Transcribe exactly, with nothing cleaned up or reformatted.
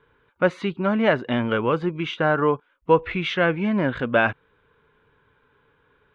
و سیگنالی از انقباض بیشتر رو با پیشروی نرخ بهره